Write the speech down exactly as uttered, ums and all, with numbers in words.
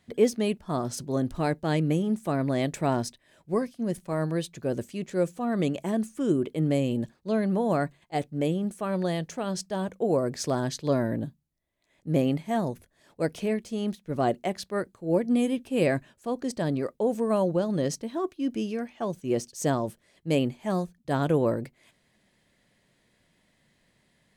is made possible in part by Maine Farmland Trust, working with farmers to grow the future of farming and food in Maine. Learn more at maine farmland trust dot org slash learn. Maine Health, where care teams provide expert, coordinated care focused on your overall wellness to help you be your healthiest self. maine health dot org.